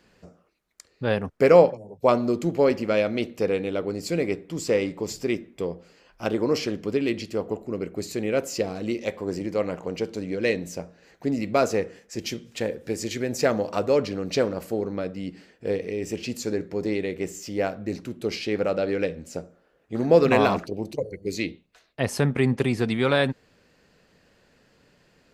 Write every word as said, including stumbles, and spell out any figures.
Vero. Però quando tu poi ti vai a mettere nella condizione che tu sei costretto a riconoscere il potere legittimo a qualcuno per questioni razziali, ecco che si ritorna al concetto di violenza. Quindi di base, se ci, cioè, per- se ci pensiamo, ad oggi non c'è una forma di eh, esercizio del potere che sia del tutto scevra da violenza. In un modo o No, nell'altro, purtroppo è così. è sempre intriso di violenza.